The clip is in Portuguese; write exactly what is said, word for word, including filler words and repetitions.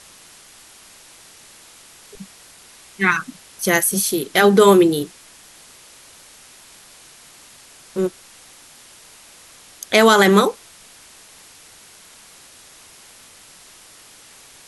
Já, já assisti. É o Domini. Hum. É o alemão?